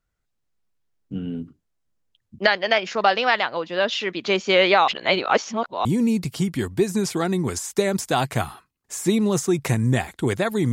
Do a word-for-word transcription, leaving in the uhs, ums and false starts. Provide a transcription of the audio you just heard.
嗯，那那你说吧，另外两个我觉得是比这些要那就要幸福。You need to keep your business running with Stamps dot com. Seamlessly connect with every